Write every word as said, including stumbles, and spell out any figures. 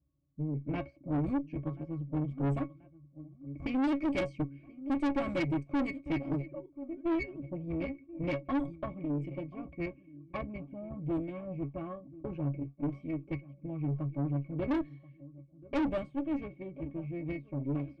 Maps.me, je pense que ça se prononce comme ça. C'est une application qui te permet d'être connecté entre guillemets, mais hors, hors ligne. C'est-à-dire que, admettons, demain, je pars au Japon. Même si techniquement, je ne pars pas au Japon demain. Et bien, ce que je fais, c'est que je vais sur Maps.